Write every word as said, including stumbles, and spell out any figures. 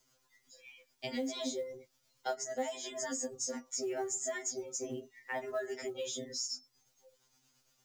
In addition, observations are subject to uncertainty and weather conditions.